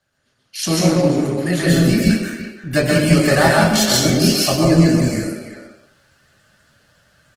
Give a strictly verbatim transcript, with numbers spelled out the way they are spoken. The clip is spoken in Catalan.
Són el grup més antic de quimioteràpics comuns avui en dia.